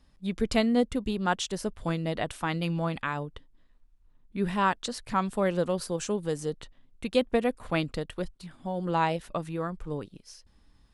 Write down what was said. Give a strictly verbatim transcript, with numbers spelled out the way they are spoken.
You pretended to be much disappointed at finding Moyne out. You had just come for a little social visit to get better acquainted with the home life of your employees.